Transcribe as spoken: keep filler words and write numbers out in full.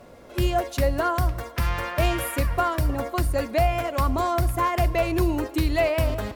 Io ce l'ho, e se poi non fosse il vero amor sarebbe inutile.